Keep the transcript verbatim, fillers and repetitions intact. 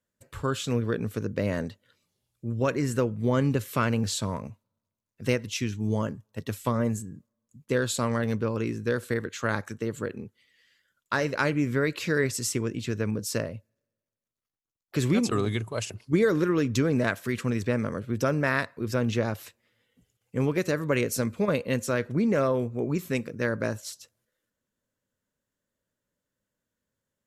personally written for the band, what is the one defining song? If they have to choose one that defines their songwriting abilities, their favorite track that they've written, I, I'd be very curious to see what each of them would say. Because we, that's a really good question. We are literally doing that for each one of these band members. We've done Matt, we've done Jeff, and we'll get to everybody at some point. And it's like, we know what we think their best